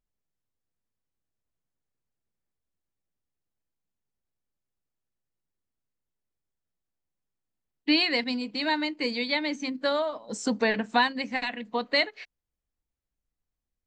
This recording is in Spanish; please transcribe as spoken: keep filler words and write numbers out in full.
Sí, definitivamente, yo ya me siento súper fan de Harry Potter.